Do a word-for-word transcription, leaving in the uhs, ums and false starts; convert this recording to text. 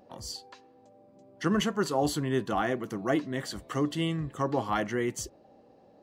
German Shepherds also need a diet with the right mix of protein, carbohydrates,